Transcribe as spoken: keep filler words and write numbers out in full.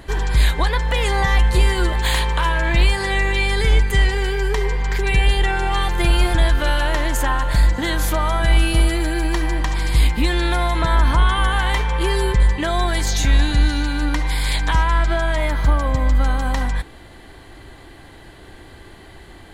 Wanna be like you, I really, really do. Creator of the universe, I live for you. You know my heart, you know it's true. Abba Yehovah.